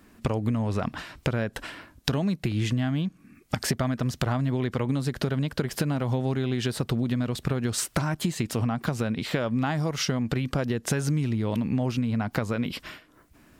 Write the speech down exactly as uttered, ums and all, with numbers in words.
prognózam. Pred tromi týždňami, ak si pamätám správne, boli prognózy, ktoré v niektorých scenároch hovorili, že sa tu budeme rozprávať o státisícoch nakazených. V najhoršom prípade cez milión možných nakazených.